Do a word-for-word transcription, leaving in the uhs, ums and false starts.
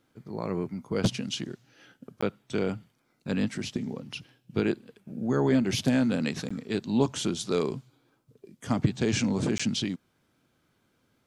a lot of open questions here, but uh, and interesting ones. But it, where we understand anything, it looks as though computational efficiency